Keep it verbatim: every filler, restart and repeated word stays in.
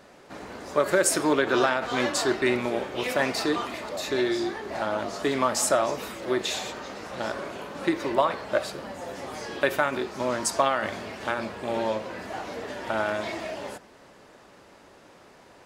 Well, first of all, it allowed me to be more authentic, to uh, be myself, which uh, people liked better. They found it more inspiring and more uh,